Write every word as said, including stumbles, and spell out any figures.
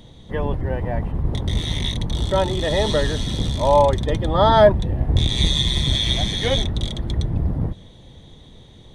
Get a little drag action. He's trying to eat a hamburger. Oh, he's taking line. Yeah. That's a good one.